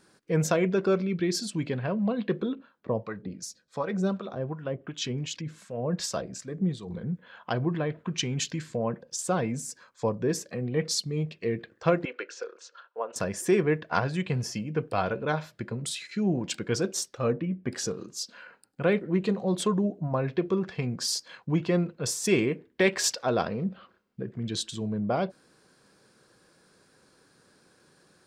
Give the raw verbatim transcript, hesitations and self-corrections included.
Inside the curly braces, we can have multiple properties. For example, I would like to change the font size. Let me zoom in. I would like to change the font size for this, and let's make it thirty pixels. Once I save it, as you can see, the paragraph becomes huge because it's thirty pixels. Right? We can also do multiple things. We can uh, say text align. Let me just zoom in back.